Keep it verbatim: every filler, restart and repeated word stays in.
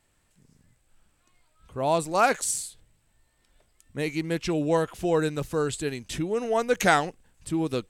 Croslex making Mitchell work for it in the first inning. Two and one the count. Two of the